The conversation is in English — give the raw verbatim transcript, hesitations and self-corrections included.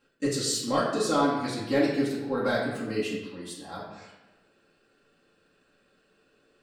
It's a smart design because, again, it gives the quarterback information pre-snap.